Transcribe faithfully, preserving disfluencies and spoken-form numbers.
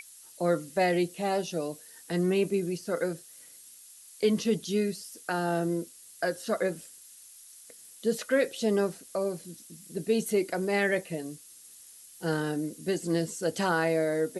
or very casual, and maybe we sort of introduce um, a sort of description of, of the basic American um, business attire,